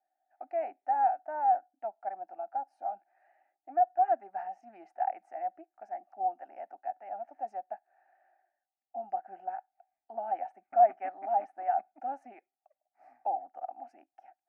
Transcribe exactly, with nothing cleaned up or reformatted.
okei, tää, tää dokkari me tullaan katsomaan. Niin mä päätin vähän sivistää itseäni ja pikkasen kuuntelin etukäteen. Ja mä totesin, että onpa kyllä laajasti kaikenlaista ja tosi outoa musiikkia.